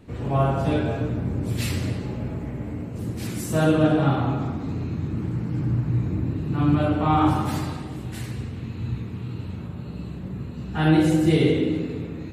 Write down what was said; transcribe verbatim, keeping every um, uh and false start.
वाचक सर्वनाम। नंबर पांच अनिश्चित